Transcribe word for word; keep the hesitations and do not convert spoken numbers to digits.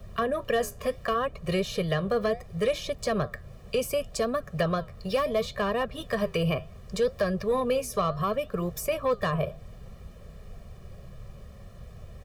अनुप्रस्थ काट दृश्य लंबवत दृश्य चमक, इसे चमक दमक या लश्कारा भी कहते हैं, जो तंतुओं में स्वाभाविक रूप से होता है।